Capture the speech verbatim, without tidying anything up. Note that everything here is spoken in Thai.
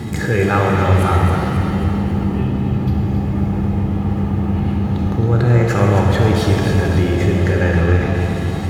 เคยเล่าให้เขาฟังกูว่าถ้าให้เขาลองช่วยคิดให้มันดีขึ้นก็ได้นะเว้ย